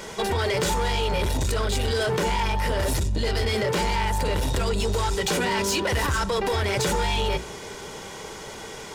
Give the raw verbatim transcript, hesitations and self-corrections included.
Up on that train and don't you look back, cause living in the past could throw you off the tracks. You better hop up on that train and